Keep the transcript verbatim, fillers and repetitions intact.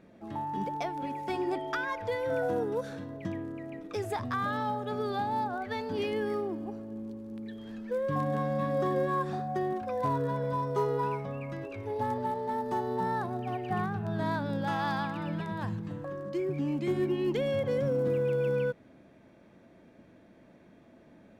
And everything that I do is out of love and you. La la la la la, la la la la, la la la la la, la la la, do do do do.